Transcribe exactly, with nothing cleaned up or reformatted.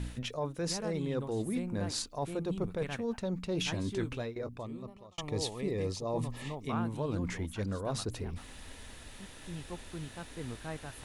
of this amiable weakness offered a perpetual temptation to play upon Laploshka's fears of involuntary generosity.